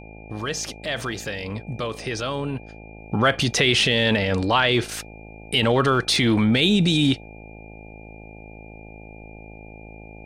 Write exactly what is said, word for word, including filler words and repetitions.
risk everything, both his own reputation and life, in order to maybe